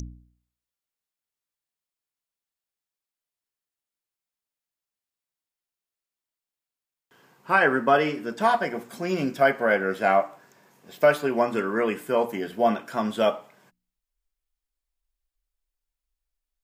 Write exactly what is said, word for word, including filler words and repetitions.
Hi everybody. The topic of cleaning typewriters out, especially ones that are really filthy, is one that comes up